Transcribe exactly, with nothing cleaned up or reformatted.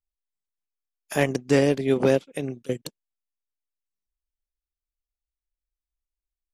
And there you were in bed.